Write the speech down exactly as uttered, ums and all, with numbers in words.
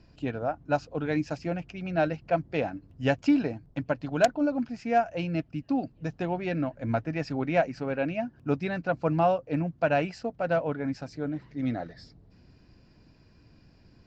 izquierda, las organizaciones criminales campean. Y a Chile, en particular con la complicidad e ineptitud de este gobierno en materia de seguridad y soberanía, lo tienen transformado en un paraíso para organizaciones criminales.